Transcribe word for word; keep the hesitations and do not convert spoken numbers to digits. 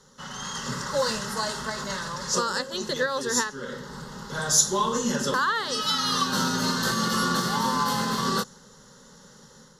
coins like right now. So well, I think the girls are happy. Pasquale has a Hi.